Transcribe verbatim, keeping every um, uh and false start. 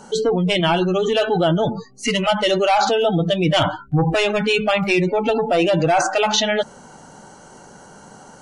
ఉంటే నాలుగు రోజులకు గాను సినిమా తెలుగు రాష్ట్రాల్లో మొత్తం మీద ముప్పై ఒకటి పాయింట్ ఏడు కోట్లకు పైగా గ్రాస్ కలెక్షన్లు